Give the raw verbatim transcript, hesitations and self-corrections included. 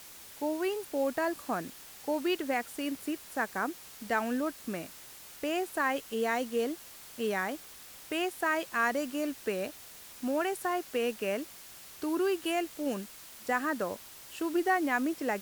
ᱠᱳᱼᱩᱭᱤᱱ ᱯᱳᱨᱴᱟᱞ ᱠᱷᱚᱱ covid vaccine ᱥᱤᱫ ᱥᱟᱠᱟᱢ ᱰᱟᱣᱩᱱᱞᱳᱰ ᱢᱮ ᱯᱮ ᱥᱟᱭ ᱮᱭᱟᱭ ᱜᱮᱞ ᱮᱭᱟᱭ, ᱯᱮ ᱥᱟᱭ ᱟᱨᱮ ᱜᱮᱞ ᱯᱮ, ᱢᱚᱬᱮ ᱥᱟᱭ ᱯᱮ ᱜᱮᱞ, ᱛᱩᱨᱩᱭ ᱜᱮᱞ ᱯᱩᱱ ᱡᱟᱦᱟᱸ ᱫᱚ ᱥᱩᱵᱤᱫᱟ ᱧᱟᱢᱤᱡ ᱞᱟᱹᱜᱤᱫ